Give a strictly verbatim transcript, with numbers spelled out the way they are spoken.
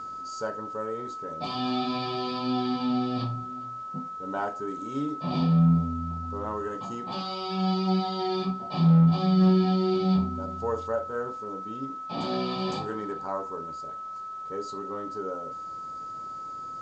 second fret A string. Then back to the E. So now we're going to keep that fourth fret there for the B. We're going to need a power chord in a sec. Okay, so we're going to the